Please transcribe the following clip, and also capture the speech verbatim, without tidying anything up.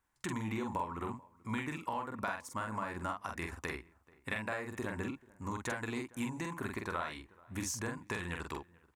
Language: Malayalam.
മീഡിയം ബൗളറും മിഡിൽ ഓർഡർ ബാറ്റ്സ്മാനുമായിരുന്ന അദ്ദേഹത്തെ രണ്ടായിരത്തി രണ്ടിൽ നൂറ്റാണ്ടിലെ ഇന്ത്യൻ ക്രിക്കറ്ററായി വിസ്ഡൻ തിരഞ്ഞെടുത്തു.